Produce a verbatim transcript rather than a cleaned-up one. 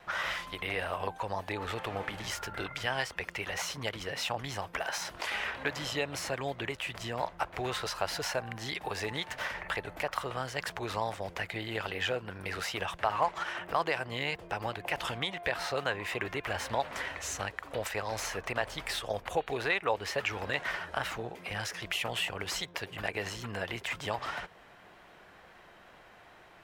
Il est recommandé aux automobilistes de bien respecter la signalisation mise en place. Le dixième salon de l'étudiant à Pau, ce sera ce samedi au Zénith. Près de quatre-vingts exposants vont accueillir les jeunes mais aussi leurs parents. L'an dernier, pas moins de quatre mille personnes avaient fait le déplacement. Cinq conférences thématiques seront proposées lors de cette journée. Infos et inscriptions sur le site du magazine L'Étudiant.